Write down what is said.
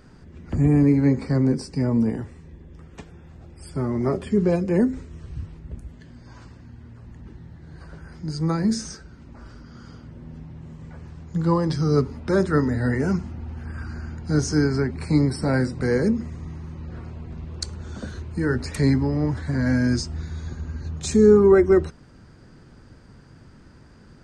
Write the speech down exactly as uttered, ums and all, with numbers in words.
And even cabinets down there. So not too bad there. It's nice. Go into the bedroom area. This is a king size bed. Your table has two regular